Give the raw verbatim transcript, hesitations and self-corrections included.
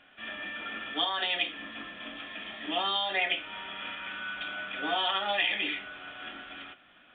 Come on, Amy. Come on, Amy. Come on, Amy.